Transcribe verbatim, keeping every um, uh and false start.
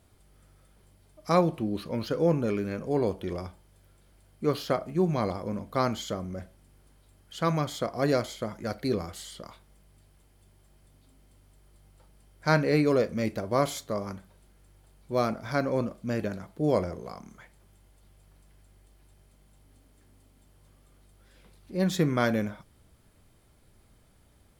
Autuus on se onnellinen olotila, jossa Jumala on kanssamme, samassa ajassa ja tilassa. Hän ei ole meitä vastaan, vaan hän on meidän puolellamme. Ensimmäinen